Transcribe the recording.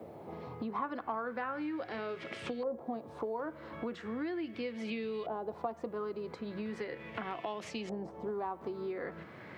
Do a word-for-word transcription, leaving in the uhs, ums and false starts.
You have an R value of four point four, which really gives you uh, the flexibility to use it uh, all seasons throughout the year.